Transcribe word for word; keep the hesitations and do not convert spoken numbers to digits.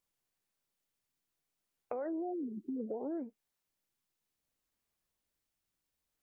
Oi, tudo bom?